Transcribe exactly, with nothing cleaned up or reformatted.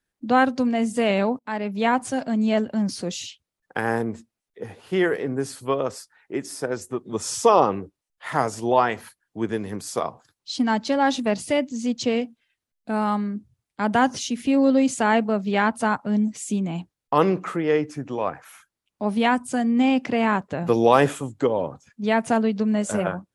Doar Dumnezeu are viață în el însuși. And here in this verse it says that the Son has life within himself. Și în același verset zice um, a dat și Fiului să aibă viața în sine. Uncreated life. O viață necreată. The life of God. Viața lui Dumnezeu. Uh,